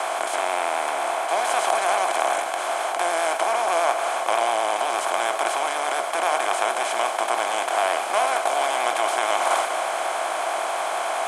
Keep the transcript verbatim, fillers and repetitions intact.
本質はそこにあるわけじゃない。でところがあのどうですかね、やっぱりそういうレッテル貼りがされてしまったために、はい、なぜ公認が女性なのか。